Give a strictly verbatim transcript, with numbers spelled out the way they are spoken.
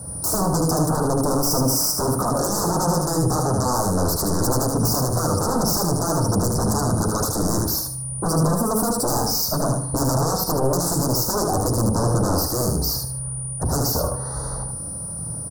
Some of them tend to have long since they've got it. Yeah, well, they did double buy in those two years. They got to the semifinals. They won the semifinals in the Big Ten tournament the first two years. Was it both of the first two? Yes. Okay. And they lost to Michigan State, I think, in both of those games. I think so.